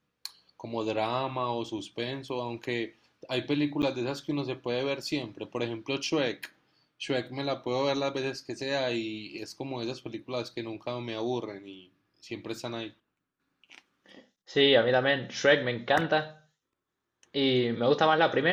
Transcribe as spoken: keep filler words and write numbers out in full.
como drama o suspenso, aunque hay películas de esas que uno se puede ver siempre. Por ejemplo, Shrek. Shrek me la puedo ver las veces que sea y es como de esas películas que nunca me aburren y siempre están ahí. Sí, a mí también Shrek me encanta y me gusta más la primera.